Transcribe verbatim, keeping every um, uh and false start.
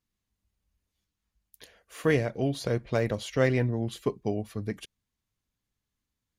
Freer also played Australian rules football for Victoria.